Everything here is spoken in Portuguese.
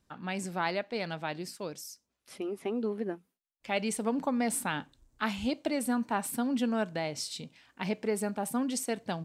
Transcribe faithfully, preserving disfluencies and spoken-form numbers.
Mas vale a pena, vale o esforço. Sim, sem dúvida. Carissa, vamos começar. A representação de Nordeste, a representação de sertão,